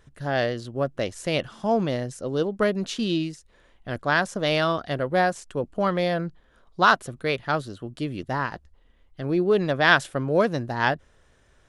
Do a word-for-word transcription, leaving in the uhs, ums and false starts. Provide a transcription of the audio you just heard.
because what they say at home is a little bread and cheese and a glass of ale and a rest to a poor man. Lots of great houses will give you that, and we wouldn't have asked for more than that.